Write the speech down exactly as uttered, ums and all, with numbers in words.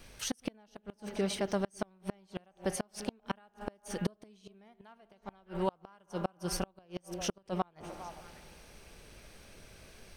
Wszystkie nasze placówki oświatowe są w węźle radpecowskim, a Radpec do tej zimy, nawet jak ona by była bardzo, bardzo sroga, jest przygotowany.